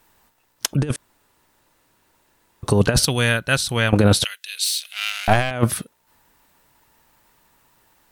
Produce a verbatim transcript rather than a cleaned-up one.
difficult. That's the way. I, that's the way I'm gonna start this. I have